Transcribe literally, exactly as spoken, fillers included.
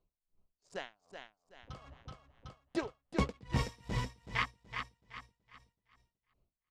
sound, sound, sound. Do it, do it.